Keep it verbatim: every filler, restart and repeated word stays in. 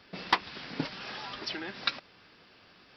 What's your name?